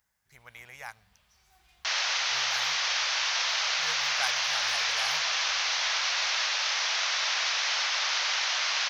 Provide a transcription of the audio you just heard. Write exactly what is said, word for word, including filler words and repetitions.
พิมพ์วันนี้หรือยังรู้ไหมเรื่องนี้กลายเป็นข่าวใหญ่ไปแล้ว